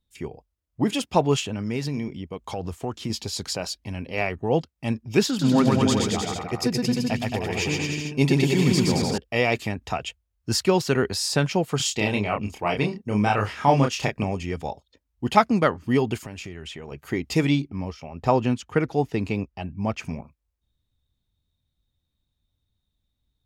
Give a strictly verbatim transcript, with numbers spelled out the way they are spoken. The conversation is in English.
fuel. We've just published an amazing new ebook called The Four Keys to Success in an A I World, and this is more than just a guide. It's a deep exploration into the human skills that A I can't touch, the skills that are essential for standing out and thriving, no matter how much technology evolves. We're talking about real differentiators here, like creativity, emotional intelligence, critical thinking, and much more.